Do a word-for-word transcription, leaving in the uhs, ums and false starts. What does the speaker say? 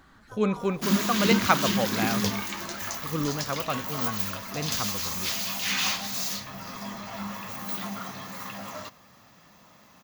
คุณคุณคุณไม่ต้องมาเล่นคำกับผมแล้วคุณรู้ไหมครับว่าตอนนี้คุณกำลังเล่นคำกับผมอยู่